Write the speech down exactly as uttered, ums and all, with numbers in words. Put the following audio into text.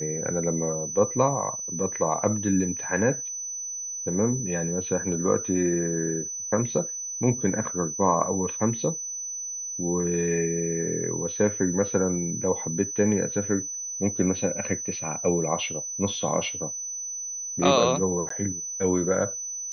انا لما بطلع بطلع قبل الامتحانات. تمام، يعني مثلا احنا دلوقتي في خمسة، ممكن اخر اربعة اول خمسة و... واسافر مثلا لو حبيت تاني اسافر، ممكن مثلا اخر تسعة اول عشرة نص عشرة. بيبقى اه. الجو حلو قوي بقى.